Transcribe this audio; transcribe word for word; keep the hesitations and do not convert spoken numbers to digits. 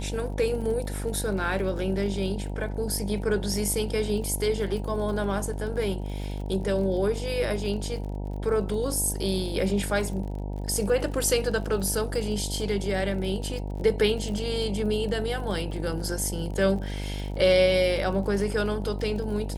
A gente não tem muito funcionário além da gente para conseguir produzir sem que a gente esteja ali com a mão na massa também. Então hoje a gente produz e a gente faz cinquenta por cento da produção que a gente tira diariamente depende de, de mim e da minha mãe, digamos assim. Então é, é uma coisa que eu não tô tendo muito